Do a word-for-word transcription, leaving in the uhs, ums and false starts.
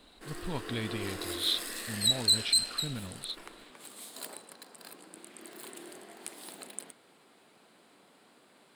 The poor gladiators were more wretched criminals.